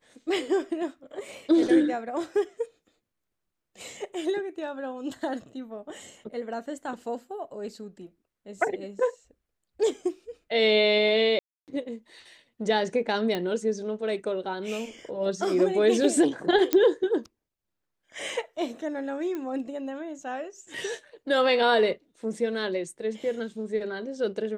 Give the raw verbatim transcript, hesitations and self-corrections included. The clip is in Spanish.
Pero, es lo que te iba a preguntar. Es lo que te iba a preguntar, tipo, ¿el brazo está fofo o es útil? Es, es... Eh... Ya, es que cambia, ¿no? Si es uno por ahí colgando o si lo puedes usar. Es que no es lo mismo, entiéndeme, ¿sabes? No, venga, vale. Funcionales. ¿Tres piernas funcionales o tres